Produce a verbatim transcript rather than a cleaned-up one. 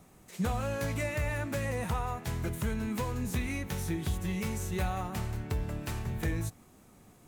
Knoll GmbH wird fünfundsiebzig dies Jahr.